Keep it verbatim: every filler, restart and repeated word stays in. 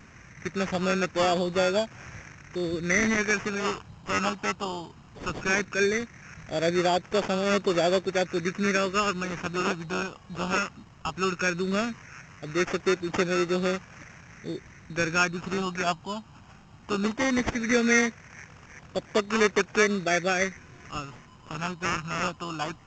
कितने समय में तैयार हो जाएगा। तो नए हैं अगर से मेरे चैनल पे तो सब्सक्राइब कर ले। और अभी रात का समय है तो ज़्यादा कुछ आपको दिख नहीं रहा होगा और मैं सवेरे वीडियो जो है अपलोड कर दूंगा। अब देख सकते हैं पीछे मेरे जो है दरगाह दिख रही होगी आपको। तो मिलते हैं नेक्स्ट वीडियो में, तब तक के लिए टेक केयर, बाय बाय। और चैनल पे नए हो तो लाइक